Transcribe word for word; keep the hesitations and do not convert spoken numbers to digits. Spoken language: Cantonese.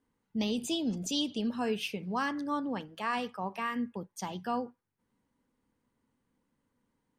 你知唔知點去荃灣安榮街嗰間缽仔糕